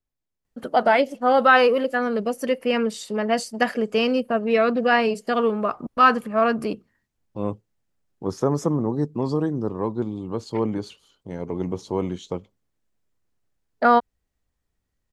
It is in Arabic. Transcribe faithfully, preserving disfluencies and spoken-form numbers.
بتبقى ضعيفة، فهو بقى يقولك انا اللي بصرف، هي مش ملهاش دخل تاني، فبيقعدوا بقى يشتغلوا مع بعض في الحوارات دي. اه. بس انا مثلا من وجهة نظري ان الراجل بس هو اللي يصرف، يعني الراجل بس هو اللي يشتغل. اه.